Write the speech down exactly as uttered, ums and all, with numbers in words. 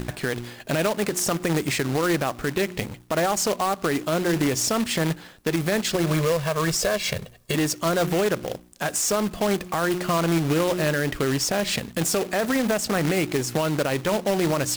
accurate, and I don't think it's something that you should worry about predicting. But I also operate under the assumption that eventually we will have a recession. It is unavoidable. At some point, our economy will enter into a recession. And so every investment I make is one that I don't only want to